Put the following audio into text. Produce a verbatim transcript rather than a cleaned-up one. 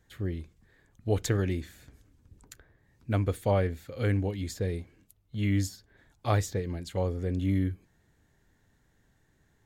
Three, Water Relief. Number five, own what you say. Use I statements rather than you.